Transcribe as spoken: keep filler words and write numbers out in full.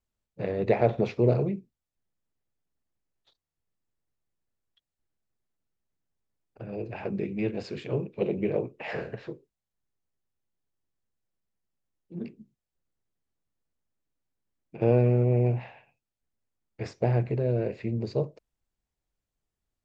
آه، دي حاجات مشهورة قوي. آه، لحد كبير بس مش قوي ولا كبير قوي. آه، اسمها كده في انبساط.